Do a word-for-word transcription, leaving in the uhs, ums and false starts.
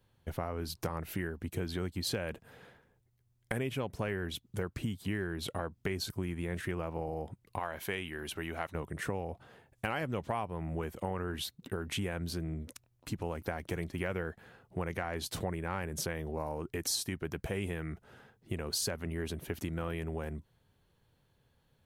if I was Don Fehr, because like you said, N H L players, their peak years are basically the entry-level R F A years where you have no control. And I have no problem with owners or G Ms and people like that getting together when a guy's twenty-nine and saying, well, it's stupid to pay him, you know, seven years and fifty million when